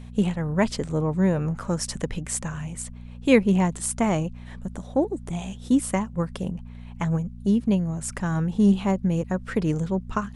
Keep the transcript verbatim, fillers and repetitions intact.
He had a wretched little room close to the pigsties. Here he had to stay, but the whole day he sat working, and when evening was come he had made a pretty little pot